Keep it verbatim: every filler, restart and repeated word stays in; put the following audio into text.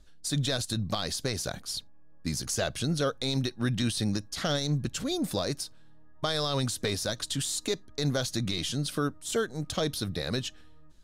suggested by SpaceX. These exceptions are aimed at reducing the time between flights by allowing SpaceX to skip investigations for certain types of damage